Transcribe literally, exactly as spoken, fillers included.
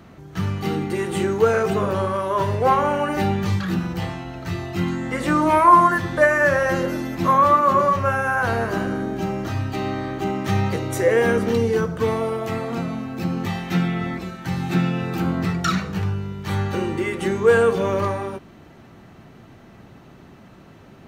Did you ever want it? Did you want it bad? Oh man, it tears me apart. Did you ever